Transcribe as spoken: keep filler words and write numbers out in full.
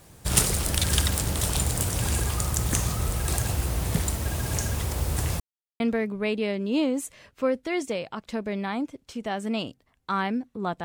Bloomberg Radio News for Thursday, October ninth, two thousand eight. I'm Lata.